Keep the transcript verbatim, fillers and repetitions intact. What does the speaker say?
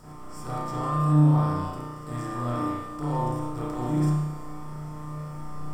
Stop Jonathan while he's running. Oh, the police.